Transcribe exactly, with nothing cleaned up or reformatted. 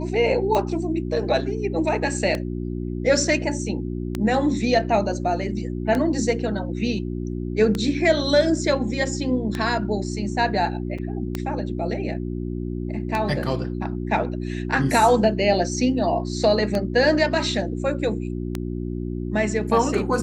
ver o outro vomitando ali, não vai dar certo. Eu sei que assim, não vi a tal das baleias, para não dizer que eu não vi, eu de relance eu vi assim um rabo, assim, sabe? A, é rabo que fala de baleia? É cauda. É cauda. A cauda, a cauda dela assim, ó, só levantando e abaixando, foi o que eu vi. Mas eu passei...